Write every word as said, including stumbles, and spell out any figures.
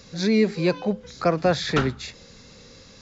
Джиев Якуб Кардашевич.